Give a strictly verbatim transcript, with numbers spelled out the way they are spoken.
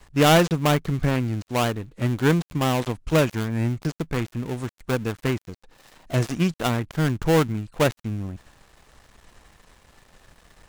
The eyes of my companions lighted, and grim smiles of pleasure and anticipation overspread their faces, as each eye turned toward me questioningly.